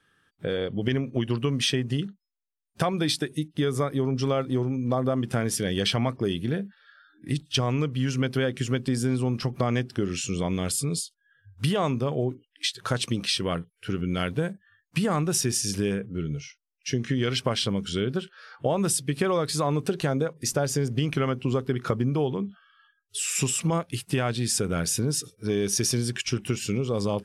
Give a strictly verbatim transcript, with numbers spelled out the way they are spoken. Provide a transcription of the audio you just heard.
E, bu benim uydurduğum bir şey değil. Tam da işte ilk yazan yorumcular yorumlardan bir tanesi, yani yaşamakla ilgili. Hiç canlı bir yüz metre veya iki yüz metre izlediğiniz onu çok daha net görürsünüz, anlarsınız. Bir anda o işte kaç bin kişi var tribünlerde, bir anda sessizliğe bürünür. Çünkü yarış başlamak üzeredir. O anda spiker olarak size anlatırken de isterseniz bin kilometre uzakta bir kabinde olun. Susma ihtiyacı hissedersiniz. E, sesinizi küçültürsünüz, azalt,